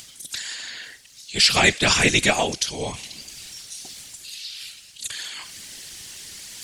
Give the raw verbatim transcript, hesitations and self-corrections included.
Hier schreibt der heilige Autor: